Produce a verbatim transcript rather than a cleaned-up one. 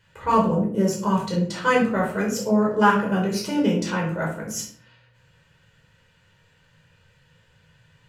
problem is often time preference or lack of understanding time preference.